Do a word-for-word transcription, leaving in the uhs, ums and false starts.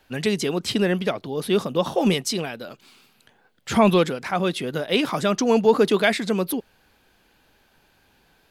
可能这个节目听的人比较多，所以很多后面进来的创作者他会觉得，哎，好像中文播客就该是这么做。